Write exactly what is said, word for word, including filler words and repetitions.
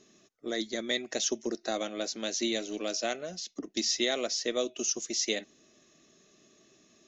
L'aïllament que suportaven les masies olesanes propicià la seva autosuficiència.